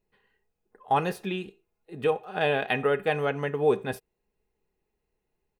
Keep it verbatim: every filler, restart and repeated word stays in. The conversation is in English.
ऑनेस्टली जो एंड्रॉयड का एनवायरनमेंट वो इतना